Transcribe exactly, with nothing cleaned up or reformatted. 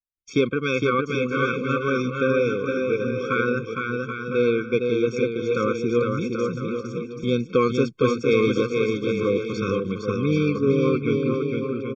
Siempre me dejaba como una, una ruedita de, de mojada de, de que ella se acostaba así dormida, ¿no? Y entonces pues ella se empezó pues, a dormir conmigo, yo, yo, yo, yo